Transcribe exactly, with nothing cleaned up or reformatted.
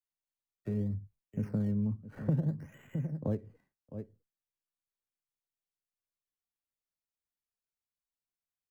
Sí, eso mismo. Hoy, hoy,